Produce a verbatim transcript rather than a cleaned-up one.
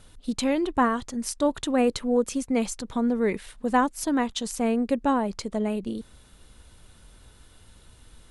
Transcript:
He turned about and stalked away towards his nest upon the roof, without so much as saying goodbye to the lady.